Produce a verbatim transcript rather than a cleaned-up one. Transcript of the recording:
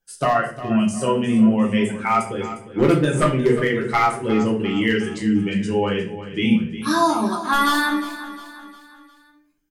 start doing so many more amazing cosplays. What have been some of your favorite cosplays over the years that you've enjoyed being? Oh, um...